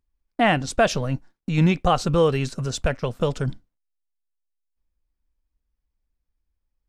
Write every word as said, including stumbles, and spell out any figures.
and especially the unique possibilities of the spectral filter.